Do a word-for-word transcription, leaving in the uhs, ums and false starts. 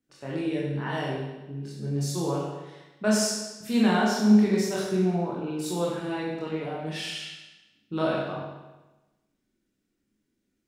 فعليًا عالي من الص من الصور، بس في ناس ممكن يستخدموا الصور هاي بطريقة مش لائقة.